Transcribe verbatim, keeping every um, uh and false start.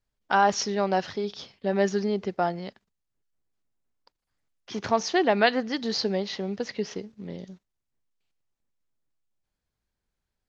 Ah, celui en Afrique. L'Amazonie est épargnée. Qui transmet la maladie du sommeil. Je sais même pas ce que c'est, mais.